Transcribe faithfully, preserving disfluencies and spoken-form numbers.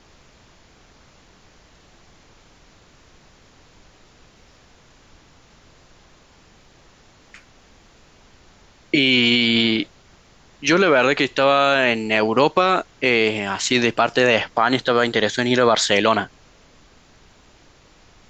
Y yo la verdad que estaba en Europa, eh, así de parte de España, estaba interesado en ir a Barcelona.